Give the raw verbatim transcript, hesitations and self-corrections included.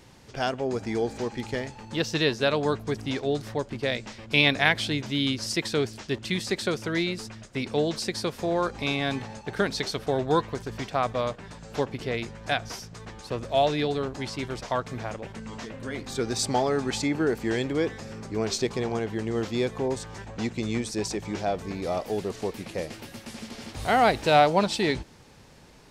Compatible with the old four P K? Yes, it is. That'll work with the old four P K. And actually the six oh, the two six oh threes, the old six oh four, and the current six oh four work with the Futaba four P K S. So all the older receivers are compatible. Okay, great. So this smaller receiver, if you're into it, you want to stick it in one of your newer vehicles, you can use this if you have the uh, older four P K. All right, uh, I want to show you